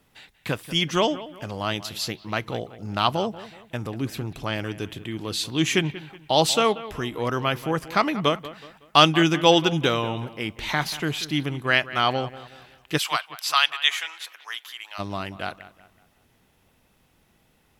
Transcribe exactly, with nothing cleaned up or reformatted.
Cathedral, an Alliance of Saint Michael novel, and The Lutheran Planner, The To-Do List Solution. Also, pre-order my forthcoming book, Under the Golden Dome, a Pastor Stephen Grant novel. Guess what? Signed editions at ray keating online dot com.